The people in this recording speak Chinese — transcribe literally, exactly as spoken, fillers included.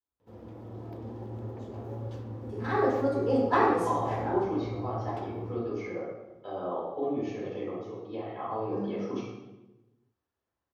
他的说酒店以外的行程啊？多数情况下，比如说就是，呃，公寓式的这种酒店，然后有别墅式